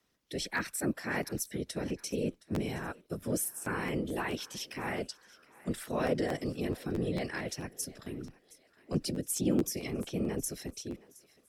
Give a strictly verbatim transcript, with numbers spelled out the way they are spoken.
durch Achtsamkeit und Spiritualität mehr Bewusstsein, Leichtigkeit und Freude in ihren Familienalltag zu bringen und die Beziehung zu ihren Kindern zu vertiefen.